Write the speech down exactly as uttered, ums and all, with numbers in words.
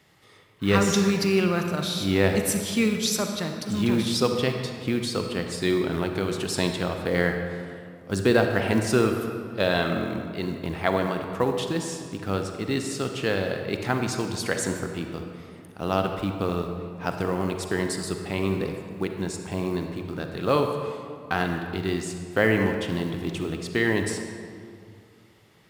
Yes. How do we deal with it? Yeah. It's a huge subject, isn't huge it? Huge subject, huge subject, Sue. And like I was just saying to you off air, I was a bit apprehensive um, in, in how I might approach this, because it is such a, it can be so distressing for people. A lot of people have their own experiences of pain. They've witnessed pain in people that they love, and it is very much an individual experience.